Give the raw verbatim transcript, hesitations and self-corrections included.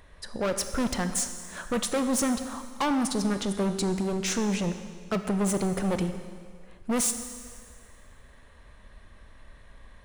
towards pretense, which they resent almost as much as they do the intrusion of the visiting committee. This